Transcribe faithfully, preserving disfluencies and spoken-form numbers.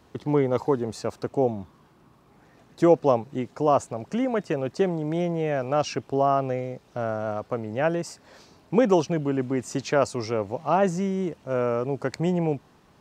Мы находимся в таком теплом и классном климате, но тем не менее наши планы э, поменялись. Мы должны были быть сейчас уже в Азии, э, ну как минимум